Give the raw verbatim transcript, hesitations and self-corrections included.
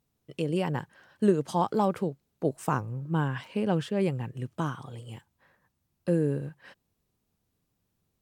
เอเลี่ยนอะหรือเพราะเราถูกปลูกฝังมาให้เราเชื่ออย่างนั้นหรือเปล่าอะไรเงี้ยเออ